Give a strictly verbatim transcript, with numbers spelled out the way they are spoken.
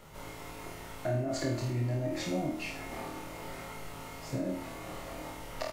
And that's going to be in the next launch. So